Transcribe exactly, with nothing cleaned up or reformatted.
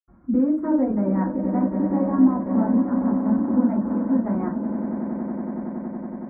बे साजायनाया जायखिजाया मावख'आरि आफादजों गनायथि होजाया।